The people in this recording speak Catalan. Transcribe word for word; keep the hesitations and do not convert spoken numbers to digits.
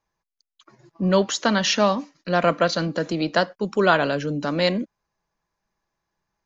No obstant això, la representativitat popular a l'Ajuntament